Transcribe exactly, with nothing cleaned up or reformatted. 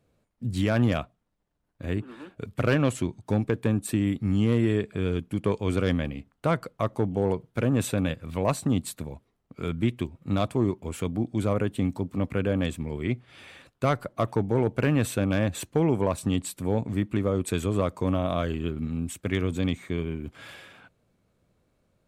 diania, hej, mm-hmm. prenosu kompetencií nie je e, tuto ozrejmený. Tak, ako bolo prenesené vlastníctvo e, bytu na tvoju osobu uzavretím kúpno-predajnej zmluvy, tak, ako bolo prenesené spoluvlastníctvo vyplývajúce zo zákona aj z prirodzených